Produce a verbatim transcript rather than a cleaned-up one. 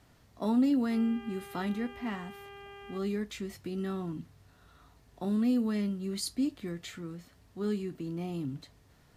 Only when you find your path will your truth be known. Only when you speak your truth will you be named.